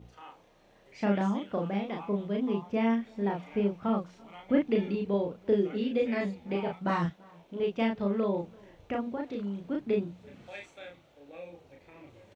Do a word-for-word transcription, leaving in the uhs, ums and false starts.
Sau đó, cậu bé đã cùng với người cha là Phil Cox quyết định đi bộ từ Ý đến Anh để gặp bà. Người cha thổ lộ, trong quá trình quyết định,